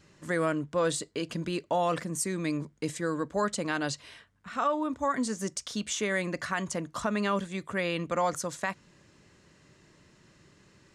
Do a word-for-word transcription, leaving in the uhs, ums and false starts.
everyone, but it can be all-consuming if you're reporting on it. How important is it to keep sharing the content coming out of Ukraine, but also fact